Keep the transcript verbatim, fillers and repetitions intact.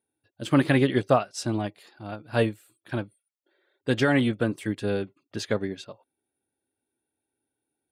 I just want to kind of get your thoughts and like uh, how you've kind of the journey you've been through to discover yourself.